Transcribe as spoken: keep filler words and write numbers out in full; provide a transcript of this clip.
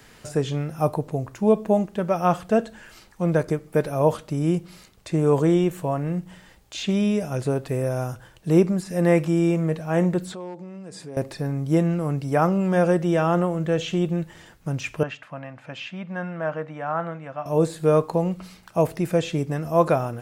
klassischen Akupunkturpunkte beachtet und da wird auch die Theorie von Qi, also der Lebensenergie, mit einbezogen. Es werden Yin- und Yang-Meridiane unterschieden. Man spricht von den verschiedenen Meridianen und ihrer Auswirkung auf die verschiedenen Organe.